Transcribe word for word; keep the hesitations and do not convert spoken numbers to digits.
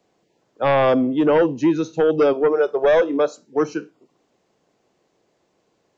Um, you know, Jesus told the woman at the well, you must worship